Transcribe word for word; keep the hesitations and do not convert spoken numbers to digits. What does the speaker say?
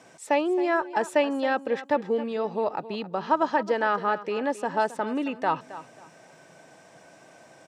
सैन्य असैन्य पृष्ठभूम्योः अपि बहवः जनाः तेन सह सम्मिलिताः।